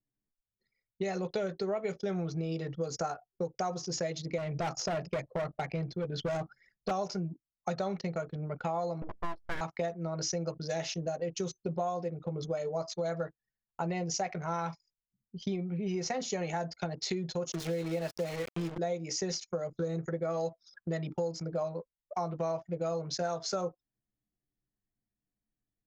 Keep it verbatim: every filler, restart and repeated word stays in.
Yeah, look, the, the Robbie O'Flynn was needed. Was that look? That was the stage of the game that started to get Cork back into it as well. Dalton, I don't think I can recall him half getting on a single possession. That it just the ball didn't come his way whatsoever. And then the second half, he he essentially only had kind of two touches really in it. There, he laid the assist for O'Flynn for the goal, and then he pulls in the goal on the ball for the goal himself. So